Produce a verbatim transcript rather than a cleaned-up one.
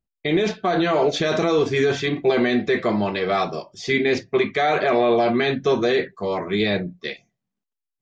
En español se ha traducido simplemente como nevado, sin explicar el elemento de corriente.